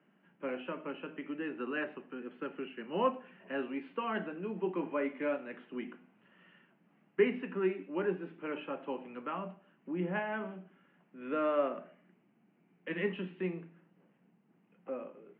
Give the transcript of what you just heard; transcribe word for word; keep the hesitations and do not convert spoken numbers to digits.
Parashat Parashat Pikudei is the last of, of Sefer Shemot, as we start the new book of Vayikra next week. Basically, what is this parashat talking about? We have the an interesting uh,